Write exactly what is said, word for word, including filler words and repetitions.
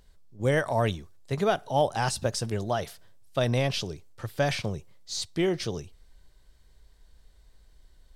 Where are you? Think about all aspects of your life, financially, professionally, spiritually.